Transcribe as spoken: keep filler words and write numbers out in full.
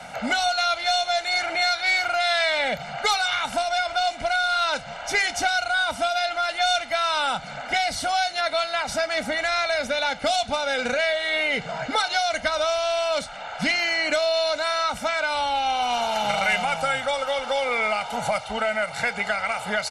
¡No la vio venir ni Aguirre! ¡Golazo de Abdón Prat! ¡Chicharrazo del Mallorca! ¡Que sueña con las semifinales de la Copa del Rey! ¡Mallorca dos! ¡Girona cero! Remata y gol, gol, gol. A tu factura energética, gracias.